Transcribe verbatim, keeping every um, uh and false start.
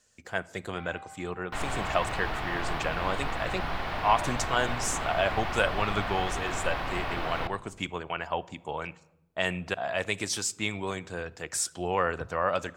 you kind of think of a medical field or thinking of healthcare careers in general. I think I think oftentimes I hope that one of the goals is that they, they want to work with people, they want to help people, and and I think it's just being willing to to explore that there are other